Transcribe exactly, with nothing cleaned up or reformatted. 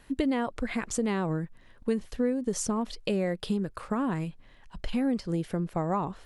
been out perhaps an hour, when through the soft air came a cry, apparently from far off.